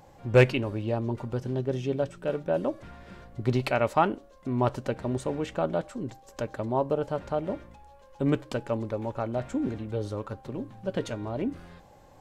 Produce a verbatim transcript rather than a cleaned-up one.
በቂ ነው በያመንኩበትን ነገር ይዤላችሁ ቀርብ ያለው እንግዲህ ቀረፋን ማትጠቀሙ ሰዎች ካላችሁ እንድትጠቀሙ አበረታታለሁ የምትጠቀሙ ደግሞ ካላችሁ እንግዲህ በዛው ቀጥሉ በተጨማሪም